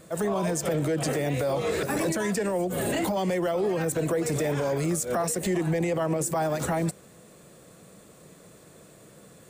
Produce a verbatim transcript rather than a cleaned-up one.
Everyone has been good to Danville. Attorney General Kwame Raoul has been great to Danville. He's prosecuted many of our most violent crimes.